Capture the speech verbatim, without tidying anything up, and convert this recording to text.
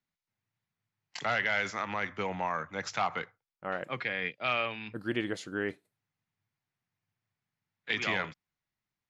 All right, guys. I'm like Bill Maher. Next topic. All right. Okay. Um, agree to disagree. A T Ms.